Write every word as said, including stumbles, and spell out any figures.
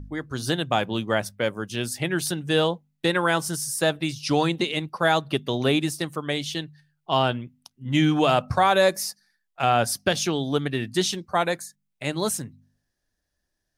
We are presented by Bluegrass Beverages. Hendersonville, been around since the seventies. Join the in crowd. Get the latest information on new uh, products, uh, special limited edition products. And listen,